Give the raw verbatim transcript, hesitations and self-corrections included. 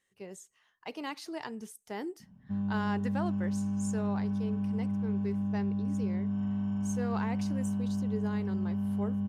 because I can actually understand uh, developers, so I can connect them with them easier. So I actually switched to design on my fourth